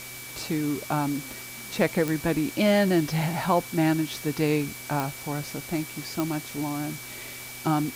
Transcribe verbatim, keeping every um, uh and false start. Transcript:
to um, check everybody in and to help manage the day uh, for us. So thank you so much, Lauren. Um,